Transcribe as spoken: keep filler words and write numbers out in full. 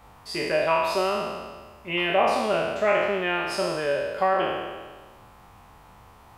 See if that helps some. And also I'm going to try to clean out some of the carbon